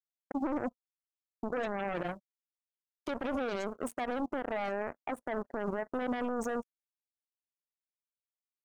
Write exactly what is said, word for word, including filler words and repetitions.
Bueno, ahora, ¿qué prefieres? ¿Estar enterrado hasta el cuello a plena luz del